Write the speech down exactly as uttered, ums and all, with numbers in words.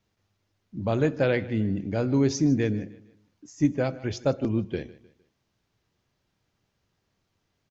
Balletarekin galdu ezin den zita prestatu dute.